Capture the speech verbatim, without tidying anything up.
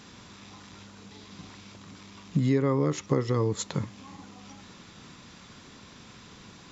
ералаш пожалуйста